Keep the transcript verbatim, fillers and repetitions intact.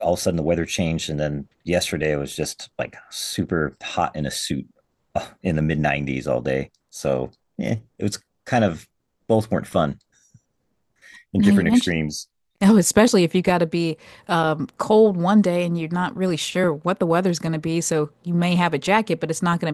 all of a sudden the weather changed. And then yesterday it was just like super hot in a suit in the mid nineties all day. So yeah, it was kind of, both weren't fun in different extremes. Oh, especially if you got to be um, cold one day and you're not really sure what the weather's going to be. So you may have a jacket, but it's not going